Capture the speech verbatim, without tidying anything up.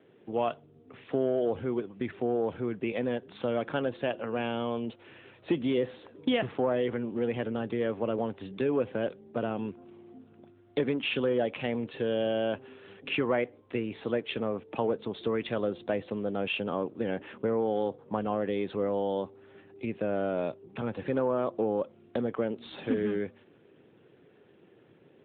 what for, or who it would be for, who would be in it. So I kind of sat around, said yes, yeah. before I even really had an idea of what I wanted to do with it. But um, eventually I came to curate the selection of poets or storytellers based on the notion of, you know, we're all minorities, we're all either tangata whenua or immigrants who... Mm-hmm.